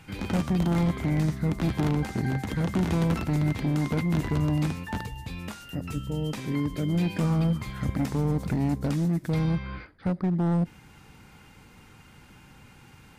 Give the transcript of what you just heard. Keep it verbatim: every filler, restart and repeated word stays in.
Happy birthday, happy birthday, happy birthday to Danica. Happy birthday, Danica. Happy birthday, Danica. Happy birthday.